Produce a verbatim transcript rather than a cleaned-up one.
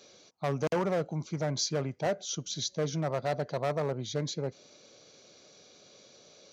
El deure de confidencialitat subsisteix una vegada acabada la vigència d'aquest.